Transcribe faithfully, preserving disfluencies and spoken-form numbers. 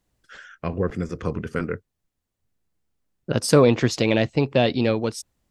uh, working as a public defender. That's so interesting. And I think that, you know, what's